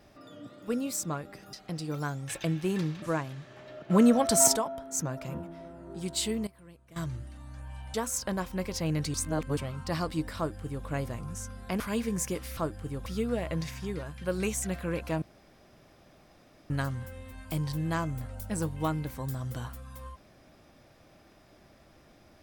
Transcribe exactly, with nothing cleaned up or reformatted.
When you smoke into your lungs and then brain, when you want to stop smoking, you chew Nicorette gum. Just enough nicotine into the bloodstream to help you cope with your cravings. And cravings get cope with your fewer and fewer, the less Nicorette gum. None. And none is a wonderful number.